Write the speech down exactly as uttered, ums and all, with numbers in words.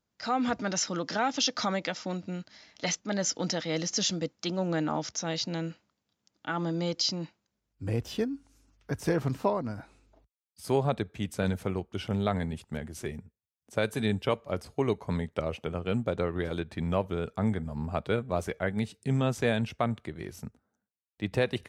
Kaum hat man das holographische Comic erfunden, lässt man es unter realistischen Bedingungen aufzeichnen. Arme Mädchen. Mädchen? Erzähl von vorne. So hatte Pete seine Verlobte schon lange nicht mehr gesehen. Seit sie den Job als Holocomic-Darstellerin bei der Reality Novel angenommen hatte, war sie eigentlich immer sehr entspannt gewesen. Die Tätigkeit